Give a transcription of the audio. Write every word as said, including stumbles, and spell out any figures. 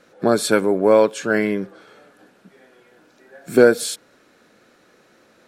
must have a well-trained vet